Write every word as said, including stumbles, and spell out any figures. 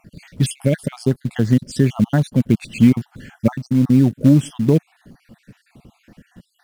Isso vai fazer com que a gente seja mais competitivo, vai diminuir o custo do